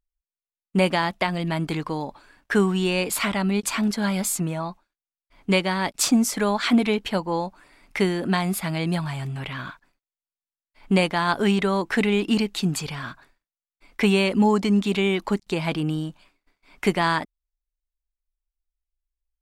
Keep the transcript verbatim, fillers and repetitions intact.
내가 땅을 만들고 그 위에 사람을 창조하였으며 내가 친수로 하늘을 펴고 그 만상을 명하였노라. 내가 의로 그를 일으킨지라. 그의 모든 길을 곧게 하리니 그가